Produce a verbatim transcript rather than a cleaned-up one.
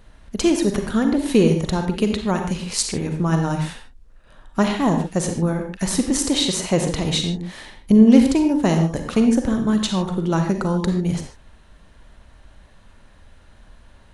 It is with a kind of fear that I begin to write the history of my life. I have, as it were, a superstitious hesitation in lifting the veil that clings about my childhood like a golden myth.